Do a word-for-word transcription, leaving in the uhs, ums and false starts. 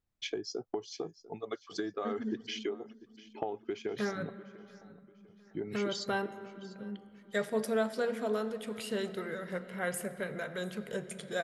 şeyse, hoşsa. Ondan da kuzey daha öfletmiş diyorlar. Halk ve şey açısından. Evet. Evet, ben ya fotoğrafları falan da çok şey duruyor hep her seferinde. Beni çok etkiliyor.